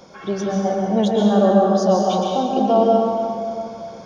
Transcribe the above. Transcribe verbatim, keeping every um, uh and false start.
признанным международным сообществом и долгом